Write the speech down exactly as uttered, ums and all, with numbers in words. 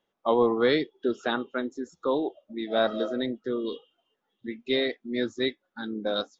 our way to San Francisco, we were listening to reggae music and uh,